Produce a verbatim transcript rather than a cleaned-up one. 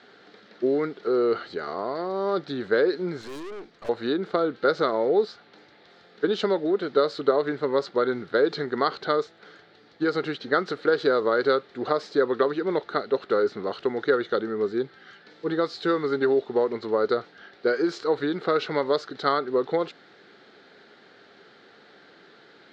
Und äh, ja, die Welten sehen auf jeden Fall besser aus. Finde ich schon mal gut, dass du da auf jeden Fall was bei den Welten gemacht hast. Hier ist natürlich die ganze Fläche erweitert. Du hast hier aber, glaube ich, immer noch... Doch, da ist ein Wachturm. Okay, habe ich gerade eben übersehen. Und die ganzen Türme sind hier hochgebaut und so weiter. Da ist auf jeden Fall schon mal was getan über Korn.